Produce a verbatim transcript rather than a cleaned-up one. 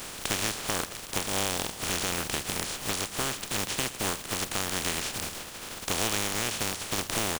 to his heart of all his undertakings, was the first and chief work of the congregation, the holding of missions for the poor,